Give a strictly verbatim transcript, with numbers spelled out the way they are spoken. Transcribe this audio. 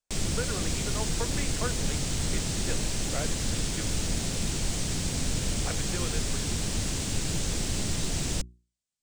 Literally, even though for me personally, it's silly, right? It's stupid. I've been doing this for